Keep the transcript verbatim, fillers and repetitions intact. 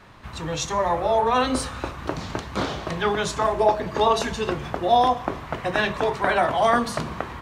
So we're going to start our wall runs, and then we're going to start walking closer to the wall, and then incorporate our arms